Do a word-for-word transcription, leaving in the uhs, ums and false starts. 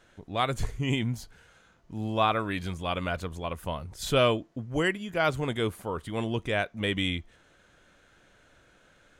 A lot of teams, a lot of regions, a lot of matchups, a lot of fun. So where do you guys want to go first? You want to look at maybe